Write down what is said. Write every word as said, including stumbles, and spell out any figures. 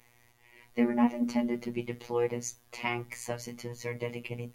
They were not intended to be deployed as tank substitutes or dedicated